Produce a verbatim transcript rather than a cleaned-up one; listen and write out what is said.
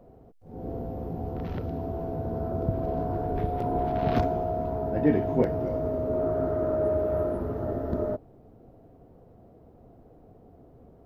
I did it quick, though.